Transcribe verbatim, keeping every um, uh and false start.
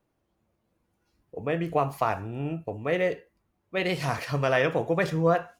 ผมไม่มีความฝัน ผมไม่ได้ ไม่ได้ อยาก ทำอะไร แล้วผมก็ไม่รู้ว่า